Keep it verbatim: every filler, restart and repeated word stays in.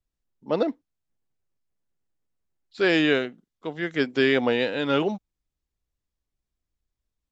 ¿Mande? Sí, yo confío que te llegue mañana. En algún